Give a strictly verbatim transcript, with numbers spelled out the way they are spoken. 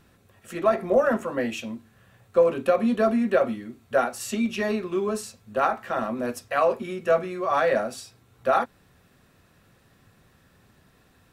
If you'd like more information, go to w w w dot c j lewis dot com, that's L E W I S, dot